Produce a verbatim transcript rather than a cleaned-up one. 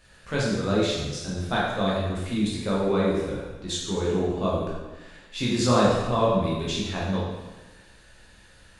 Present relations and the fact that I had refused to go away with her destroyed all hope. She desired to pardon me, but she had not